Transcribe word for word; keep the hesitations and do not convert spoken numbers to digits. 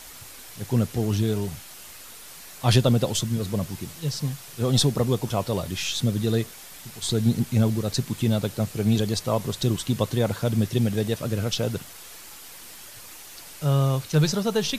jako nepoložil a že tam je ta osobní vazba na Putina. Jasně. Že oni jsou opravdu jako přátelé. Když jsme viděli tu poslední inauguraci Putina, tak tam v první řadě stál prostě ruský patriarcha Dmitrij Medveděv a Gerhard Schröder. Uh, chtěl bych se dostat ještě